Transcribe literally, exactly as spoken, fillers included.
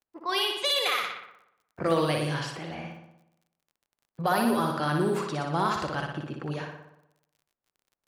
Kuin sinä! Rolle ihastelee. Vainu alkaa nuuhkia vaahtokarkkitipuja.